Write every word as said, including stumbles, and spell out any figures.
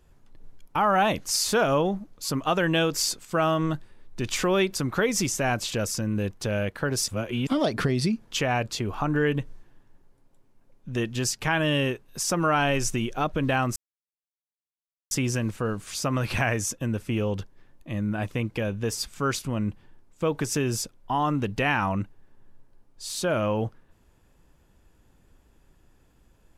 All right, so some other notes from Detroit, some crazy stats, Justin, that uh, Curtis I like crazy. Chad two hundred that just kind of summarize the up and down season for, for some of the guys in the field. And I think uh, this first one focuses on the down. So